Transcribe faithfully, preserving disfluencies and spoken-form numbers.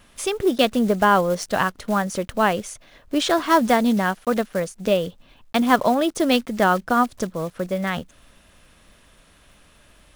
Simply getting the bowels to act once or twice, we shall have done enough for the first day, and have only to make the dog comfortable for the night.